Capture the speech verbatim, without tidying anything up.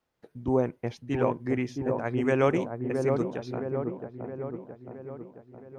Duen estilo gris eta gibel hori ezin dut jasan.